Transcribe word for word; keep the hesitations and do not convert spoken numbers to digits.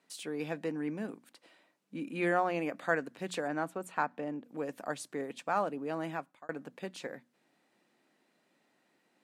history have been removed. You're only going to get part of the picture, and that's what's happened with our spirituality. We only have part of the picture.